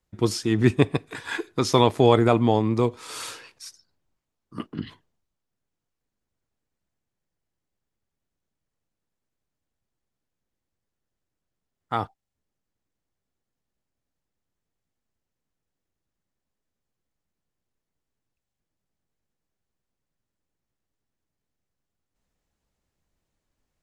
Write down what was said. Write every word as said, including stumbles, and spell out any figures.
Possibili. Sono fuori dal mondo. Ah,